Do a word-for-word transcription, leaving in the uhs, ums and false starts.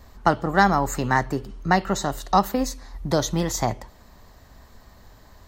pel programa ofimàtic Microsoft Office dos mil set.